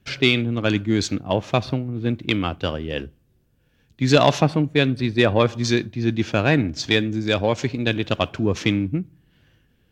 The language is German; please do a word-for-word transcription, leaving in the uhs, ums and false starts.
stehenden religiösen Auffassungen sind immateriell. Diese Auffassung werden Sie sehr häufig, diese, diese Differenz werden Sie sehr häufig in der Literatur finden.